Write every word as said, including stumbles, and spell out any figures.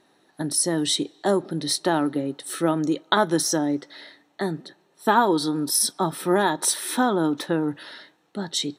And so she opened the stargate from the other side, and thousands of rats followed her, but she